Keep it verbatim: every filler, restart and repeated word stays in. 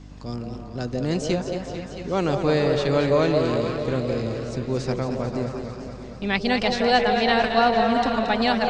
con la tenencia. Y bueno, después llegó el gol y creo que se pudo cerrar un partido. Me imagino que ayuda también haber jugado con muchos compañeros de